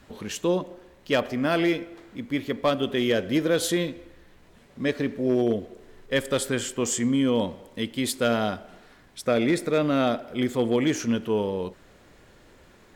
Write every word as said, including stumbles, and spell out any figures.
Χριστό, και απ' την άλλη υπήρχε πάντοτε η αντίδραση, μέχρι που έφτασε στο σημείο εκεί στα, στα Λύστρα να λιθοβολήσουν το,